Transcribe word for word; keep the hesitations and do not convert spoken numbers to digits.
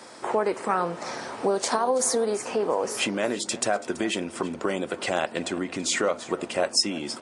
Ported from will travel through these cables. She managed to tap the vision from the brain of a cat and to reconstruct what the cat sees.